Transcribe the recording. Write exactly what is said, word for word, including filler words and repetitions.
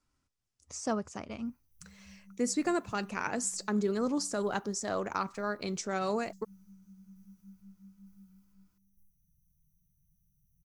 So exciting. This week on the podcast, I'm doing a little solo episode after our intro.